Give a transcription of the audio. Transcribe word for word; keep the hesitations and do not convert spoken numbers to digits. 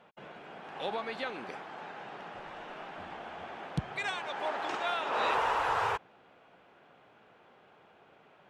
Aubameyang. Gran oportunidad.